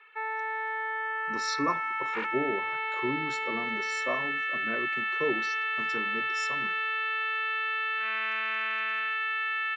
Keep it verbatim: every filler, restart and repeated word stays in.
The sloop of war cruised along the South American coast until mid-summer.